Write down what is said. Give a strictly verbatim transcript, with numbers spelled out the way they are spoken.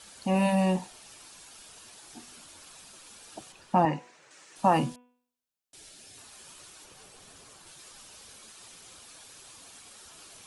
へえ。はい。はい。